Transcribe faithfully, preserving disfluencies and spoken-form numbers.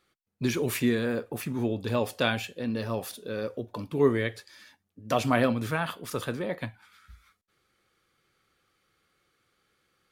Dus of je, of je bijvoorbeeld de helft thuis en de helft uh, op kantoor werkt, dat is maar helemaal de vraag of dat gaat werken.